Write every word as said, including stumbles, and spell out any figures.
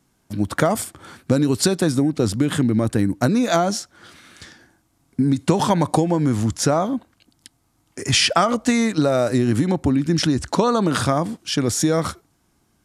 מותקף, ואני רוצה את ההזדמנות להסביר לכם במה טעינו. אני אז, מתוך המקום המבוצר, השארתי ליריבים הפוליטיים שלי את כל המרחב של השיח